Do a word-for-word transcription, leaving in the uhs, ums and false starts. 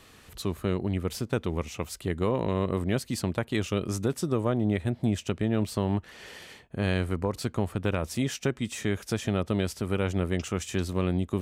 Uniwersytetu Warszawskiego. Wnioski są takie, że zdecydowanie niechętni szczepieniom są wyborcy Konfederacji. Szczepić chce się natomiast wyraźna większość zwolenników